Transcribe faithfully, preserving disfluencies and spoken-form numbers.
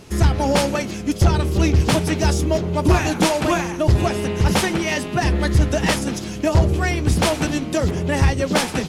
Top my hallway, you try to flee, but you got smoke right by the doorway. No question, I send your ass back right to the essence. Your whole frame is smothered in dirt, now how you resting?